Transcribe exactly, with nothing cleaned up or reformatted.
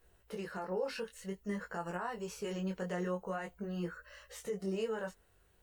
Три хороших цветных ковра висели неподалеку от них, стыдливо